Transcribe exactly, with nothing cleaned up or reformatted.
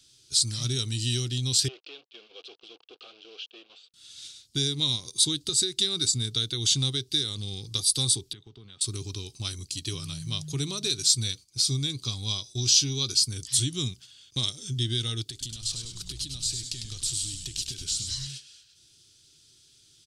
ですね、あるいは右寄りの政権っていうのが続々と誕生しています。でまあ、そういった政権はですね、大体おしなべてあの脱炭素っていうことにはそれほど前向きではない、まあ、これまでですね数年間は欧州はですね随分、まあ、リベラル的な左翼的な政権が続いてきてですね、